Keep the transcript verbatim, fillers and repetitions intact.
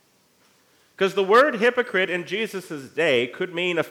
Because the word hypocrite in Jesus' day could mean a